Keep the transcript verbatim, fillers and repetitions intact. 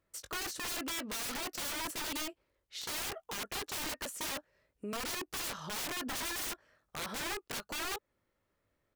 मार्गे वाहनचालनसमये share auto चालकस्य निरन्तर हार्न् ध्वनिना अहं प्रको